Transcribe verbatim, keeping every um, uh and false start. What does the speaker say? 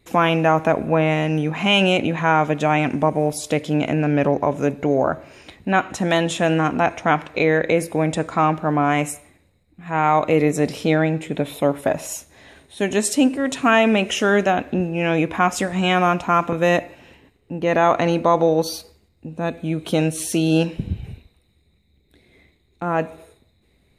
Find out that when you hang it, you have a giant bubble sticking in the middle of the door. Not to mention that that trapped air is going to compromise how it is adhering to the surface. So just take your time, make sure that, you know, you pass your hand on top of it and get out any bubbles that you can see. Uh,